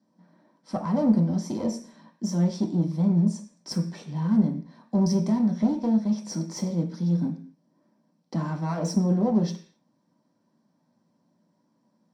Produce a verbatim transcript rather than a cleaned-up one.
Vor allem genoss sie es, solche Events zu planen, um sie dann regelrecht zu zelebrieren. Da war es nur logisch,